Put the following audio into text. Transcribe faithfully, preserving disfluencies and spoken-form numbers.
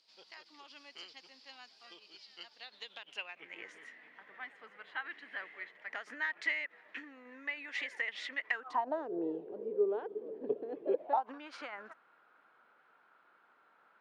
Tak, możemy coś na ten temat powiedzieć. Naprawdę bardzo ładny jest. A to Państwo z Warszawy czy z Ełku jeszcze tak? To znaczy, my już jesteśmy Ełczanami. Od ilu lat? Od miesięcy.